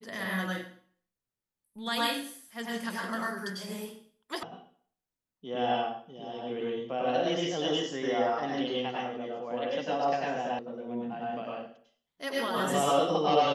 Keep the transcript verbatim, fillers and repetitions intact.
and like life has become harder per day. Yeah, yeah, I agree. But at least, at least the uh, end game kind of made up for it. Except that was kind of sad for the women, but it was. A lot of, a lot of